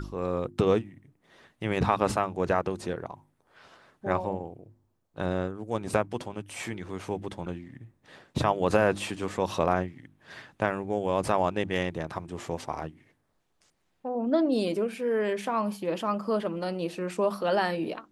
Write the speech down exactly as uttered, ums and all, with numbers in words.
和德语，因为它和三个国家都接壤。然哦，后，呃，如果你在不同的区，你会说不同的语。像我在的区就说荷兰语，但如果我要再往那边一点，他们就说法语。哦，那你就是上学上课什么的，你是说荷兰语呀？